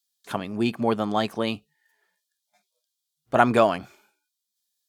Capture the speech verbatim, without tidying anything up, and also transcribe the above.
coming week, more than likely. But I'm going.